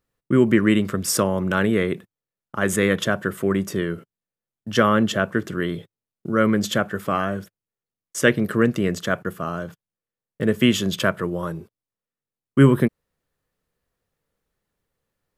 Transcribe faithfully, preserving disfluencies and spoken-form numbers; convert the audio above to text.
We will be reading from Psalm ninety-eight, Isaiah chapter forty-two, John chapter three, Romans chapter five, Second Corinthians chapter five, and Ephesians chapter one. We will conclude